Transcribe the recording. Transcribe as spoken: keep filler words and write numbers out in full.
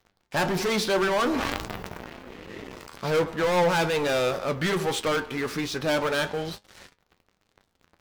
Happy feast, everyone. I hope you're all having a, a beautiful start to your Feast of Tabernacles.